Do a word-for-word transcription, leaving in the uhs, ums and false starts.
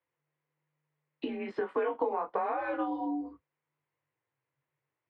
Y se fueron como a paro.